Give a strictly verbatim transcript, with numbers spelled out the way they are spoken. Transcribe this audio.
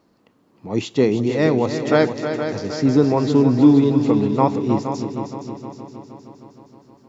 Moisture in the air was trapped as the season monsoon blew in from the northeast.